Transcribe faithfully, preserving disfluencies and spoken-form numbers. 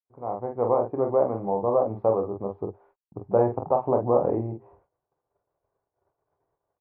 ممكن على فكرة بقى سيبك بقى من الموضوع بقى المسابقة ذات نفسه، بس ده يفتح لك بقى ايه.